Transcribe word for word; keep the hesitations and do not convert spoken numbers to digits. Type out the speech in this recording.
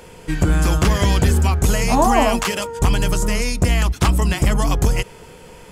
The world is my playground. Get up, I'ma never stay down. I'm from the era of putting